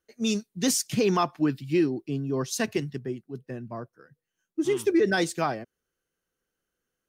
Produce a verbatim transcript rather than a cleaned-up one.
I mean, this came up with you in your second debate with Dan Barker, who seems mm. to be a nice guy.